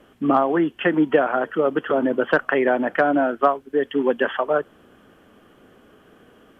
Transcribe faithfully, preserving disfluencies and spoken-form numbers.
ماوەی کەمی داهاتووە بتوانێت بەسەر قەیرانەکانە زاڵ بێت و وە دەسەڵات